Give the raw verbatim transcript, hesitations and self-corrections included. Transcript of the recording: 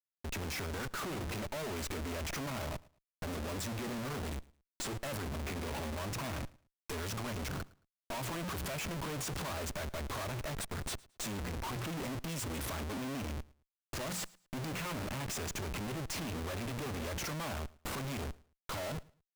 to ensure their crew can always go the extra mile, and the ones who get in early, so everyone can go home on time. There's Grainger, offering professional-grade supplies backed by product experts, so you can quickly and easily find what you need. Plus, you can count on access to a committed team ready to go the extra mile for you. Call,